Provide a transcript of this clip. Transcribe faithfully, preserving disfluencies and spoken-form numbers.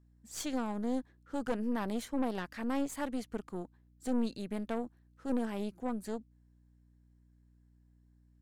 सिगाङावनो होगोन होननानै समाय लाखानाय सार्भिसफोरखौ जोंनि इभेन्टआव होनो हायैखौ आं जोबोद